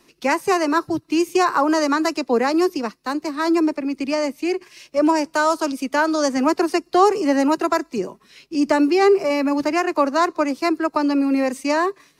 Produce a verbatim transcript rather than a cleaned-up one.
que hace además justicia a una demanda que por años y bastantes años, me permitiría decir, hemos estado solicitando desde nuestro sector y desde nuestro partido. Y también eh, me gustaría recordar, por ejemplo, cuando en mi universidad